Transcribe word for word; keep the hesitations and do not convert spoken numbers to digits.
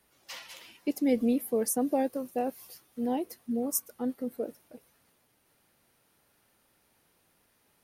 It made me, for some part of that night, most uncomfortable.